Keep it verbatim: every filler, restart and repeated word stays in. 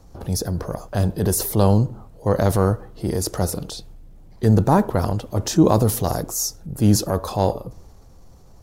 Japanese emperor, and it is flown wherever he is present. In the background are two other flags. These are called